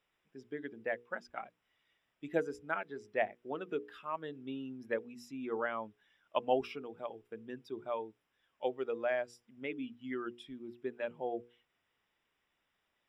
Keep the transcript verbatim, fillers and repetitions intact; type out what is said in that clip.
It's bigger than Dak Prescott because it's not just Dak. One of the common memes that we see around emotional health and mental health over the last maybe year or two has been that whole